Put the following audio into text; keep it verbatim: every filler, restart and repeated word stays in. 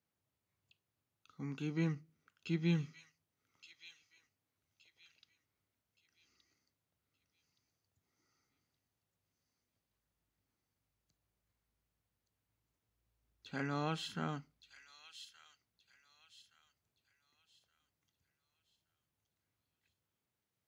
Komm, gib ihm. Gib ihm. Telosa.